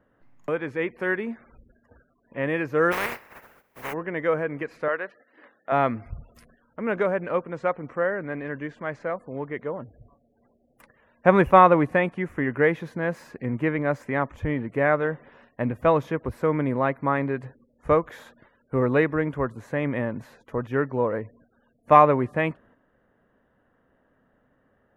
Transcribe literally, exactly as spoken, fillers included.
Well, it is eight thirty, and it is early. We're going to go ahead and get started. Um, I'm going to go ahead and open us up in prayer and then introduce myself, and we'll get going. Heavenly Father, we thank you for your graciousness in giving us the opportunity to gather and to fellowship with so many like-minded folks who are laboring towards the same ends, towards your glory. Father, we thank you